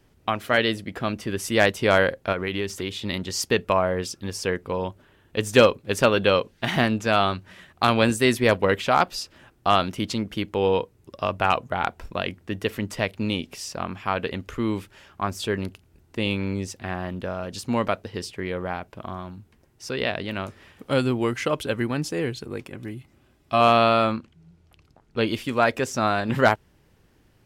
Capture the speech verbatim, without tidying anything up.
on Fridays we come to the C I T R uh, radio station and just spit bars in a circle. It's dope. It's hella dope. And um, on Wednesdays we have workshops um, teaching people about rap, like the different techniques, um, how to improve on certain things, and uh, just more about the history of rap. Um, so yeah, you know. Are the workshops every Wednesday, or is it like every? Um, like if you like us on Rap